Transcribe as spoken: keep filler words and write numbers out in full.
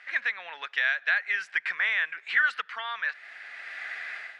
Second thing I want to look at, that is the command. Here's the promise.